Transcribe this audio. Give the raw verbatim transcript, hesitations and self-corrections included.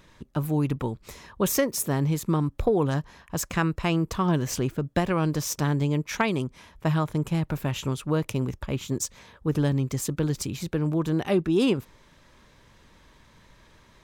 avoidable. Well, since then, his mum Paula has campaigned tirelessly for better understanding and training for health and care professionals working with patients with learning disabilities. She's been awarded an O B E